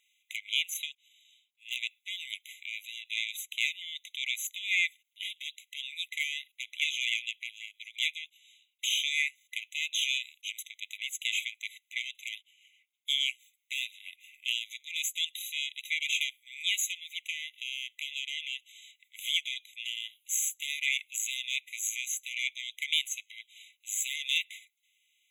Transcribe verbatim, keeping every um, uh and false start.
tablicy świątynnik wołodarowskiego, który stoi obok pomnika papieża Jana Pawła drugiego przy katedrze rzymskokatolickiej świętych Piotra i Pawła. A w ogóle stąd otwiera się niesamowita panorama, widok na stary zamek ze starego kamieńca, bo zamek